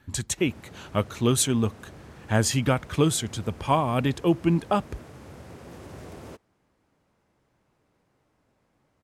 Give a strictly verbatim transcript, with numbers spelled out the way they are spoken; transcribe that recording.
to take a closer look. As he got closer to the pod, it opened up.